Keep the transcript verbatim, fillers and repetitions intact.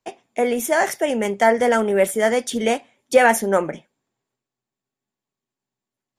El Liceo Experimental de la Universidad de Chile lleva su nombre.